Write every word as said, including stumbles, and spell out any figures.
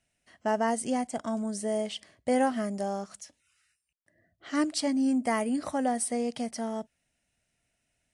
و وضعیت آموزش به راه انداخت. همچنین در این خلاصه کتاب